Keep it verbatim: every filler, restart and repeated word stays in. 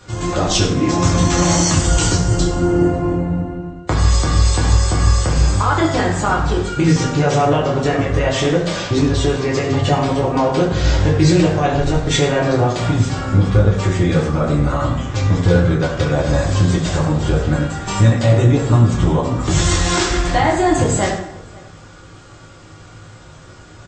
Gotcha. Adeten sakin. Biz yazarlarla bu cemiyette yaşıyoruz. Bizim de söyleyecek mekanımız olmalıdır. Ve bizim de paylaşacak bir şeylerimiz var. Biz müxtəlif köşe yazılarıyla, müxtəlif redaktörlərlə, kimsə kitabını düzəltməni, yəni ədəbiyyatla tutulanır. Bəzən sən